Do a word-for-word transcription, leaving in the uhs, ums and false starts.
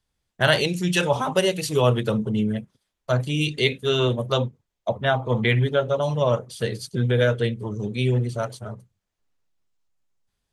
है ना, in future वहां पर या किसी और भी कंपनी में, ताकि एक अ, मतलब अपने आप को अपडेट भी करता रहूंगा और स्किल वगैरह तो इंप्रूव होगी ही होगी साथ साथ।